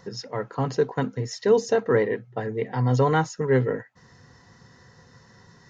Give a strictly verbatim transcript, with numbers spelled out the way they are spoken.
are consequently still separated by the Amazonas River.